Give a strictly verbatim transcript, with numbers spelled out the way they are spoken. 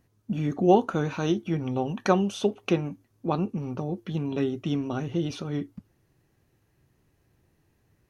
如果佢喺元朗甘肅徑搵唔到便利店買汽水